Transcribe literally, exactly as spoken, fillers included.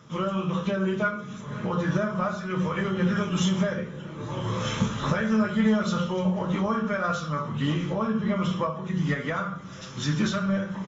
Το πρόεδρο του χτέλ ήταν ότι δεν βάζει λεωφορείο γιατί δεν του συμφέρει. Θα ήθελα, κύριε, να σας πω ότι όλοι περάσαμε από εκεί, όλοι πήγαμε στον παππού και τη γιαγιά, ζητήσαμε